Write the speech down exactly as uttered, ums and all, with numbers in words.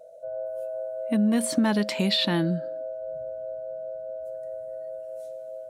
In this meditation,